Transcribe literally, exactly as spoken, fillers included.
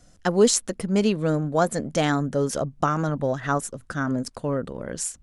I wish the committee room wasn't down those abominable House of Commons corridors.